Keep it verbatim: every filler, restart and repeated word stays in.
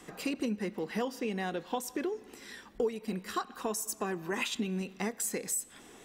keeping people healthy and out of hospital, or you can cut costs by rationing the access